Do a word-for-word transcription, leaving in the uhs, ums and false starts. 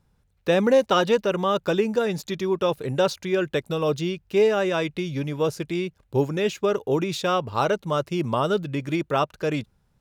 તેમણે તાજેતરમાં Kalinga institute of industrial technology કેઆઈઆઈટી university, Bhubaneswar, Odisha, ભારતમાંથી માનદ ડિગ્રી પ્રાપ્ત કરી.